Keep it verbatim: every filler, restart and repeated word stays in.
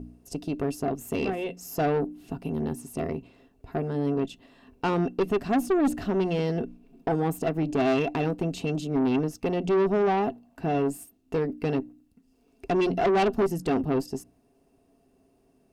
to keep ourselves safe. Right. So fucking unnecessary. Pardon my language. Um, if the customer is coming in almost every day, I don't think changing your name is going to do a whole lot, because they're going to, I mean, a lot of places don't post